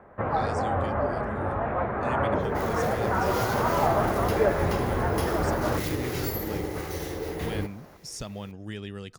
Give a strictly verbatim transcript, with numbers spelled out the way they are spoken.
as you get older, and I mean, hopefully somebody, like when someone really, really